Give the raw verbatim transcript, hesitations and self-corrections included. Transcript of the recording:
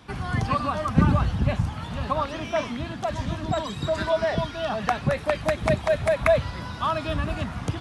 Yes. Come on, little touch, little touch, little touch. Don't go there. Quick, quick, quick, quick, quick, quick, quick. On again, and again.